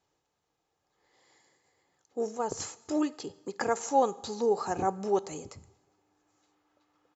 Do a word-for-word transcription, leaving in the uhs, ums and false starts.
у вас в пульте микрофон плохо работает